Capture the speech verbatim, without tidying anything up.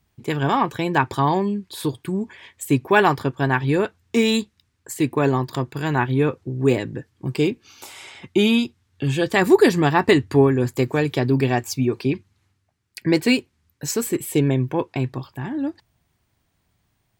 Il était vraiment en train d'apprendre, surtout, c'est quoi l'entrepreneuriat et c'est quoi l'entrepreneuriat web, OK? Et je t'avoue que je me rappelle pas, là, c'était quoi le cadeau gratuit, OK? Mais tu sais, ça, c'est, c'est même pas important, là.